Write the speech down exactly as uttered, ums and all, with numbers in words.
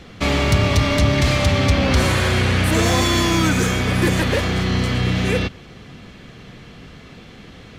Food!